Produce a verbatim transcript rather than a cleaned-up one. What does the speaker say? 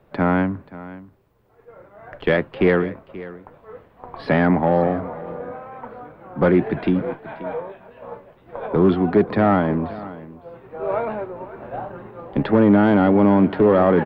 Time, time. Jack Carey, Sam Hall, Buddy Petit. Those were good times. In twenty-nine, I went on tour out at